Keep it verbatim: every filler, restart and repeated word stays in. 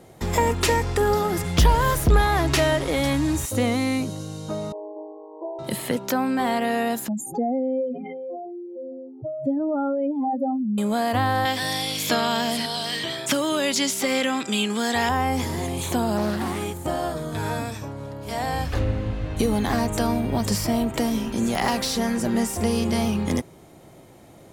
Head tattoos, trust my gut instinct. If it don't matter if I stay, then what we had don't mean what I thought. The words you say don't mean what I thought. You and I don't want the same thing, and your actions are misleading. And